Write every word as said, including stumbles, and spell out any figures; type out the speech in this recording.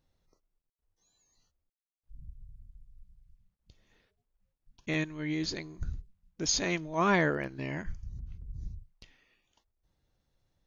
And we're using the same wire in there.